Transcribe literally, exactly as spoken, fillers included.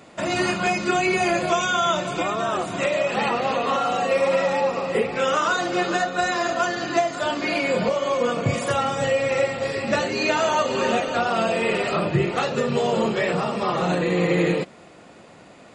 कदमों में हमारे